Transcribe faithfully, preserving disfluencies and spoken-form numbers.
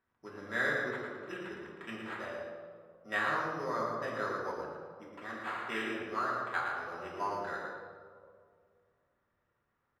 with America's stupid instead. Now you're a bigger woman. You can't stay in my castle any longer.